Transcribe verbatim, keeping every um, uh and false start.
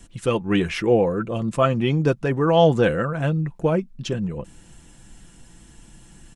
He felt reassured on finding that they were all there and quite genuine.